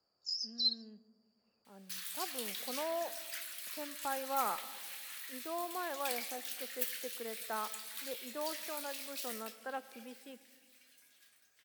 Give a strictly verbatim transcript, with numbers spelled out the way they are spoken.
うーんあの多分この先輩は異動前は優しく接してくれた。で異動して同じ部署になったら厳しい